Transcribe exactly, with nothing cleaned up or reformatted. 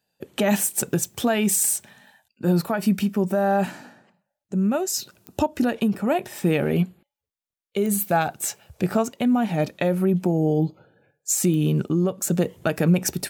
guests at this place. There was quite a few people there. The most popular incorrect theory is that because in my head every ball scene looks a bit like a mix between